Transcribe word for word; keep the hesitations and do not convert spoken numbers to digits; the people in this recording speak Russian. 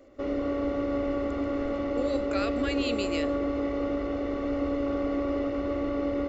okko, обмани меня.